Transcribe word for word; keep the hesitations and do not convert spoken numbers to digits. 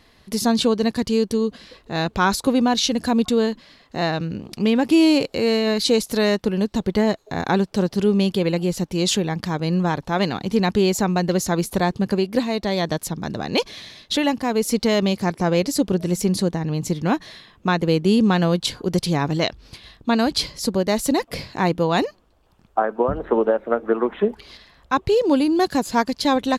සංශෝධන කටයුතු පාස්කු විමර්ශන කමිටුව මේ වගේ ශේත්‍ර තුලිනුත් අපිට අලුත් තොරතුරු මේ ගෙවිලා ගිය සතියේ ශ්‍රී ලංකාවෙන් වාර්තා වෙනවා. ඉතින් අපි ඒ සම්බන්ධව සවිස්තරාත්මක විග්‍රහයටයි අදත් සම්බන්ධ වන්නේ. ශ්‍රී ලංකාවේ සිට මේ කර්තව්‍යයට සුපුරුදු ලෙසින් සූදානම්වෙන් සිටිනවා මාධ්‍යවේදී මනෝජ් උදටියාවල. මනෝජ් සුබෝදෑසනක් ආයුබෝවන්. ආයුබෝවන් සුබෝදෑසනක් දිල්රුක්ෂි. අපි මුලින්ම සාකච්ඡාවට ලක්